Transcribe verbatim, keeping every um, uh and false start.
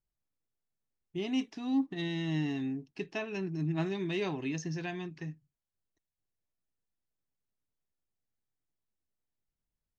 Bien, ¿y tú? Eh, ¿qué tal? Ando medio aburrido, sinceramente.